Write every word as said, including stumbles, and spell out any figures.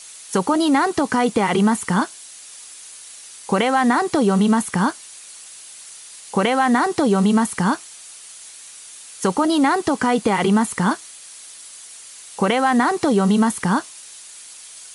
そこに何と書いてありますか？これは何と読みますか？これは何と読みますか？そこに何と書いてありますか？これは何と読みますか？